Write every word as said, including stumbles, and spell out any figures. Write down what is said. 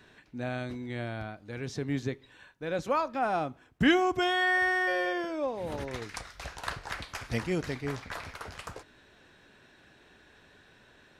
ng uh, Letters and Music. Let us welcome Pupils! Thank you, thank you.